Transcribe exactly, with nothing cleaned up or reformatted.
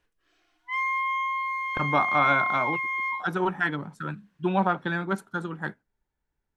طب آه، اقول، عايز اقول حاجه بقى ثواني بدون مقاطعه كلامك، بس كنت عايز اقول حاجه.